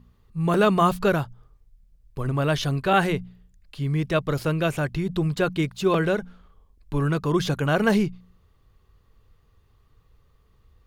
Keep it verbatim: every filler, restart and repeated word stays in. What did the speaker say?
मला माफ करा, पण मला शंका आहे की मी त्या प्रसंगासाठी तुमच्या केकची ऑर्डर पूर्ण करू शकणार नाही.